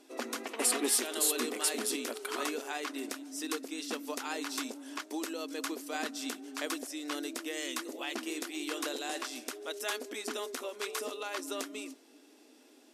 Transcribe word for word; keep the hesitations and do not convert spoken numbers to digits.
Exclusive to Speed X Music dot com. Where you hiding? See location for I G. Pull up, make with five G. Everything on the gang. Y K V on the Laji. My timepiece don't come, it all eyes on me.